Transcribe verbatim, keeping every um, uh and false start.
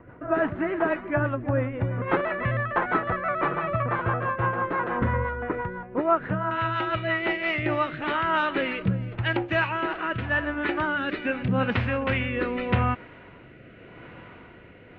بس لك قلبي وخالي وخالي انت عاد للممات تنظر سوي